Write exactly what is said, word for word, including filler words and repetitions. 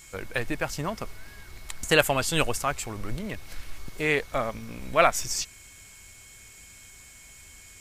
elle était pertinente. C'était la formation du Rostarac sur le blogging. Et euh, voilà, c'est